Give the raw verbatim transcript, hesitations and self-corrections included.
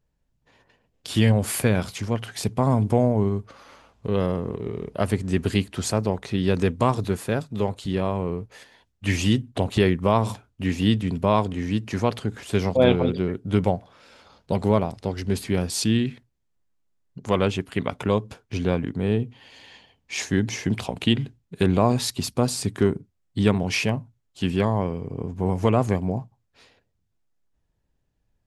qui est en fer. Tu vois le truc, c'est pas un banc euh, euh, avec des briques, tout ça. Donc il y a des barres de fer, donc il y a euh, du vide, donc il y a une barre, du vide, une barre, du vide. Tu vois le truc, ce genre Ouais, je vois de, le truc. de, de banc. Donc voilà, donc je me suis assis, voilà, j'ai pris ma clope, je l'ai allumée, je fume, je fume tranquille. Et là, ce qui se passe, c'est que il y a mon chien qui vient, euh, vo- voilà, vers moi.